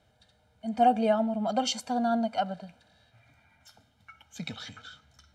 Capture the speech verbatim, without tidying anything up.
انت راجلي يا عمر وما اقدرش استغنى عنك ابدا. فيك الخير.